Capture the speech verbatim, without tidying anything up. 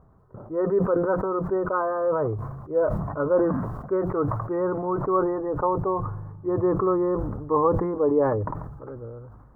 ये भी पंद्रह सौ रुपये का आया है भाई। ये अगर इसके पैर मूछ और ये देखा हो तो ये देख लो, ये बहुत ही बढ़िया है।